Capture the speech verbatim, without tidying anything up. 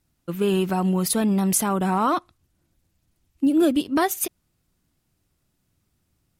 về vào mùa xuân năm sau đó. Những người bị bắt sẽ